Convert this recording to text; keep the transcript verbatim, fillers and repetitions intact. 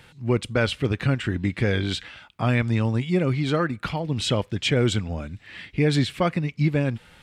what's best for the country because I am the only, you know, he's already called himself the chosen one. He has these fucking evangelical